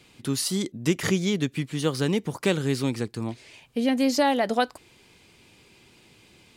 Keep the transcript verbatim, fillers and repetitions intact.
est aussi décrié depuis plusieurs années. Pour quelles raisons exactement ? Eh bien déjà, la droite